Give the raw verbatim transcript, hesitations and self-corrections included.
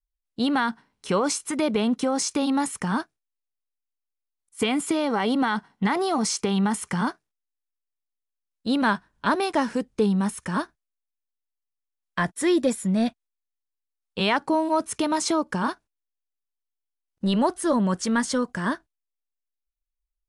今、教室で勉強していますか？先生は今何をしていますか？今、雨が降っていますか？暑いですね。エアコンをつけましょうか？荷物を持ちましょうか？